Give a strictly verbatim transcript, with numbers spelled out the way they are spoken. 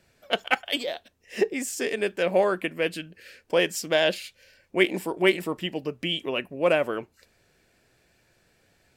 Yeah. He's sitting at the horror convention playing Smash, waiting for waiting for people to beat. We're like, whatever.